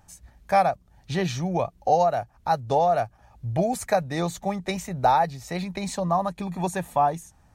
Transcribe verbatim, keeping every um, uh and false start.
Cara, jejua, ora, adora, busca a Deus com intensidade, seja intencional naquilo que você faz.